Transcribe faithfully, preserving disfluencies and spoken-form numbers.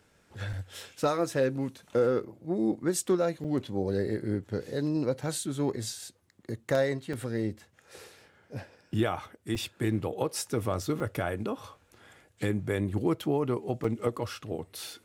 Sag uns, Helmut, äh, wo willst du like gut worden? Und was hast du so, ist kein verrät? Ja, ich bin der Otzte, war so kein doch. Und bin gut wurde auf ein Öckerstrot.